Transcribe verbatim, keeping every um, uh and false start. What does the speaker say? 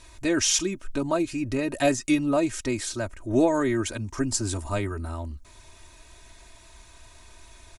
There sleep the mighty dead as in life they slept, warriors and princes of high renown.